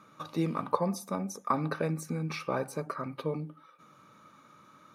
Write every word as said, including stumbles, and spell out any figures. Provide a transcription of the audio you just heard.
Dem an Konstanz angrenzenden Schweizer Kanton